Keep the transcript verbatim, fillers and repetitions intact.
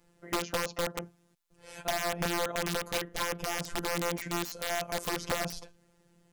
your guest, Ross Darkin. Uh, here on the Quick Podcast, we're going to introduce uh, our first guest.